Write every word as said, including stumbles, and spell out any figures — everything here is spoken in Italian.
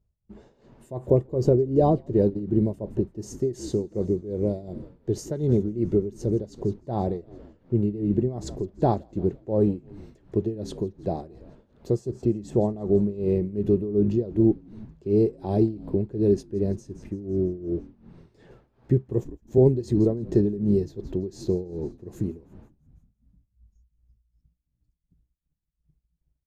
fa qualcosa per gli altri, e devi prima fa per te stesso, proprio per, per stare in equilibrio, per sapere ascoltare. Quindi devi prima ascoltarti per poi poter ascoltare. Non so se ti risuona come metodologia, tu che hai comunque delle esperienze più, più profonde sicuramente delle mie sotto questo profilo.